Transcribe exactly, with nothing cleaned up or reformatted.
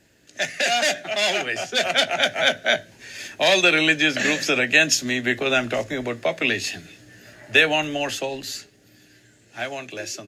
Always. All the religious groups are against me because I'm talking about population. They want more souls, I want less.